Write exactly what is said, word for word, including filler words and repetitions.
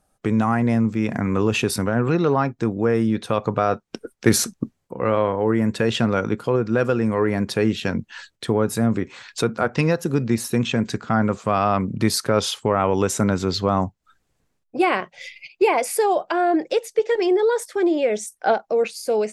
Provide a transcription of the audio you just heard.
benign envy and malicious envy. I really like the way you talk about this uh, orientation, like they call it leveling orientation towards envy. So I think that's a good distinction to kind of um, discuss for our listeners as well. Yeah. Yeah. So um, it's becoming in the last twenty years uh, or so,